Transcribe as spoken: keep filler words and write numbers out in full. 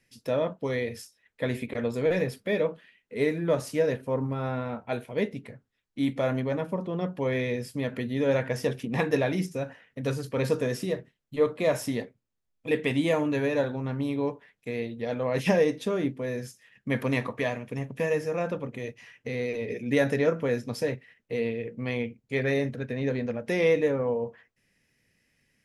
necesitaba pues calificar los deberes, pero él lo hacía de forma alfabética. Y para mi buena fortuna, pues mi apellido era casi al final de la lista, entonces por eso te decía, ¿yo qué hacía? Le pedía un deber a algún amigo que ya lo haya hecho y pues me ponía a copiar, me ponía a copiar ese rato porque eh, el día anterior, pues no sé, eh, me quedé entretenido viendo la tele o